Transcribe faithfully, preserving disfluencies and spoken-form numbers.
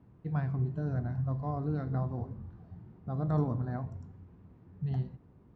ที่ My Computer นะแล้วก็เลือกดาวน์โหลดเราก็ดาวน์โหลดมาแล้วนี่